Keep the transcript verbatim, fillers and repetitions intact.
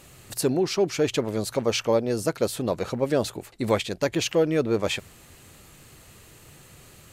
W Cymuszu przejść obowiązkowe szkolenie z zakresu nowych obowiązków. I właśnie takie szkolenie odbywa się